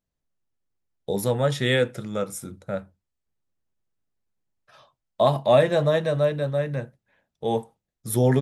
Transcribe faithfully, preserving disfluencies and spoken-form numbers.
O zaman şeyi hatırlarsın. Heh. Ah aynen aynen aynen aynen. O zorluk